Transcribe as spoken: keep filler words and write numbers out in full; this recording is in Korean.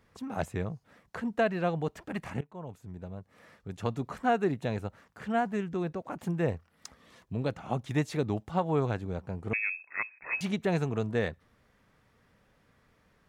하지 마세요. 큰딸이라고 뭐 특별히 다를 건 없습니다만 저도 큰아들 입장에서 큰아들도 똑같은데 뭔가 더 기대치가 높아 보여가지고 약간 그런 식 입장에서는 그런데